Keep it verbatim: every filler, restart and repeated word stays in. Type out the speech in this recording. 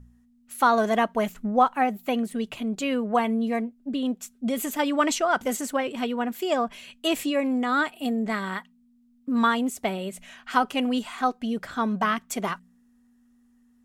follow that up with what are the things we can do when you're being, this is how you want to show up. This is what, how you want to feel. If you're not in that mind space, how can we help you come back to that?